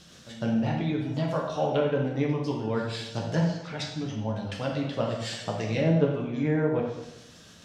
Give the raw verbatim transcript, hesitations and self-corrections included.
And maybe you've never called out in the name of the Lord, that this Christmas morning, twenty twenty, at the end of the year, when